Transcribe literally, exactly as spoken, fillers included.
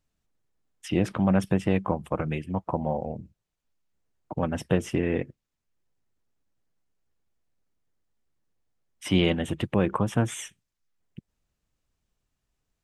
Sí, es como una especie de conformismo, como, como una especie de, sí, en ese tipo de cosas,